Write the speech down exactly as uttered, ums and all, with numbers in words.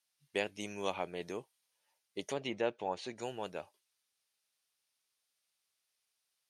Berdimuhamedow est candidat pour un second mandat.